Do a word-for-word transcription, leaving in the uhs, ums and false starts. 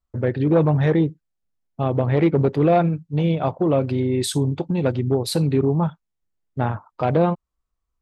Baik juga Bang Heri. Ah, Bang Heri, kebetulan nih aku lagi suntuk nih, lagi bosen di rumah. Nah, kadang